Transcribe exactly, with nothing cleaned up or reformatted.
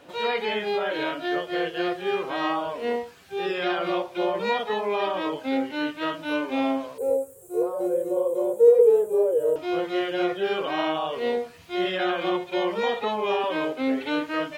Tekiläjän jokeja vilhaalu, tien loppuun matulaulu, köysikän tolaalu. Lammilolla tekiläjän jokeja vilhaalu, tien loppuun matulaulu, köysikän